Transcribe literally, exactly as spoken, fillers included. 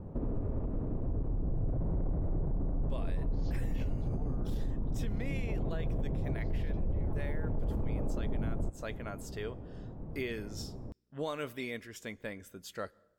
But to me, like, the connection there between Psychonauts and Psychonauts two is one of the interesting things that struck